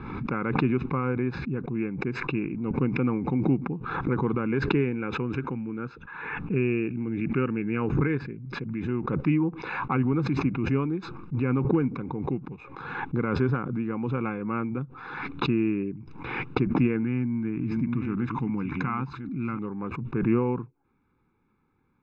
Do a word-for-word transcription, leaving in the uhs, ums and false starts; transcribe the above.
Para aquellos padres y acudientes que no cuentan aún con cupo, recordarles que en las once comunas eh, el municipio de Armenia ofrece servicio educativo. Algunas instituciones ya no cuentan con cupos, gracias a, digamos, a la demanda que, que tienen instituciones como el C A S, la Normal Superior,